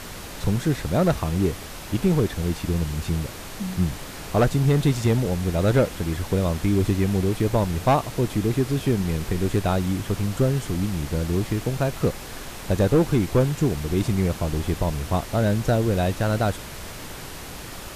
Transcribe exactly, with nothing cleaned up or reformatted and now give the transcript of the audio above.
从事什么样的行业，一定会成为其中的明星的。嗯，好了，今天这期节目我们就聊到这儿。这里是互联网第一留学节目《留学爆米花》，获取留学资讯、免费留学答疑、收听专属于你的留学公开课，大家都可以关注我们的微信订阅号“留学爆米花”。当然，在未来加拿大